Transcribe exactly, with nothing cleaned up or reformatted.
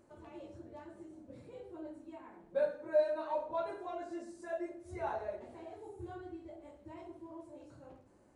Dat hij heeft gedaan sinds het begin van het jaar. En er zijn heel veel plannen die de duivel voor ons heeft